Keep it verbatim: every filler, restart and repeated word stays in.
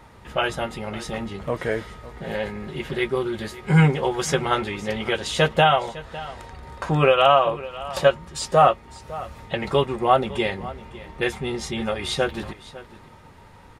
fly something on this engine. Okay. And if they go to this over seven hundred, then you gotta shut down, pull it out, shut, stop, and go to run again. That means, you know, you shut the